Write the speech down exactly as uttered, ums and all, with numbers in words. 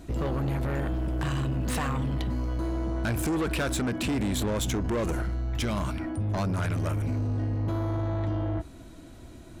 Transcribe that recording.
People were never um, found. And Thula Katsimatides lost her brother, John, on nine eleven.